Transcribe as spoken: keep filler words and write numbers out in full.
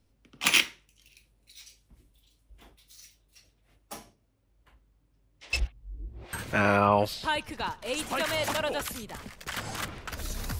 Ow. 스파이크가 A 지점에 떨어졌습니다.